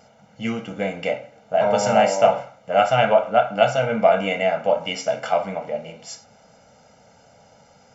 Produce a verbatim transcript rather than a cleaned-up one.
you to go and get like oh. personalized stuff. The last time I bought, last time I went Bali and then I bought this like carving of their names.